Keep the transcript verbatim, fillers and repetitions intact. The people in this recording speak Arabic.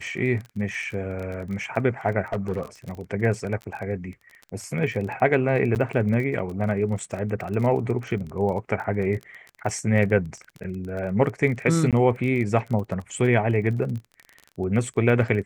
مش ايه مش آه، مش حابب حاجه لحد دلوقتي. انا كنت جاي اسالك في الحاجات دي. بس ماشي، الحاجه اللي اللي داخله دماغي او اللي انا ايه مستعد اتعلمها هو الدروب شيبنج. هو اكتر حاجه ايه حاسس ان هي جد. الماركتينج تحس ان امم هو فيه زحمه وتنافسيه عاليه جدا، والناس كلها دخلت